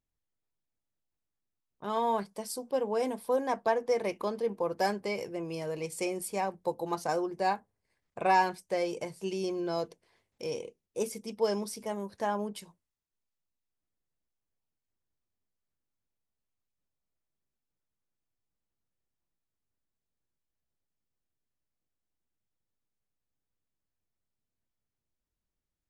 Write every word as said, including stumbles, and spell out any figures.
Oh, está súper bueno. Fue una parte recontra importante de mi adolescencia, un poco más adulta. Rammstein, Slipknot, eh, ese tipo de música me gustaba mucho.